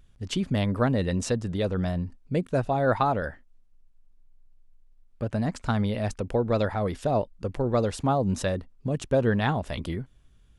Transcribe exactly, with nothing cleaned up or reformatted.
The chief man grunted and said to the other men, "Make the fire hotter." But the next time he asked the poor brother how he felt, the poor brother smiled and said, "Much better now, thank you."